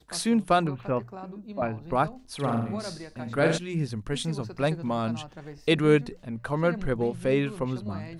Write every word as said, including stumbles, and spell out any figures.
soon found himself by his bright surroundings, and gradually his impressions of Blancmange, Edward, and Comrade Preble faded from his mind.